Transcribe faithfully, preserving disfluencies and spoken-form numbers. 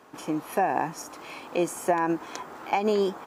First is um, any